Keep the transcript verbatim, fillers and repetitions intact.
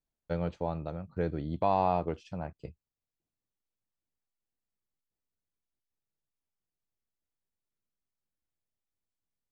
여행을 좋아한다면 그래도 이 박을 추천할게.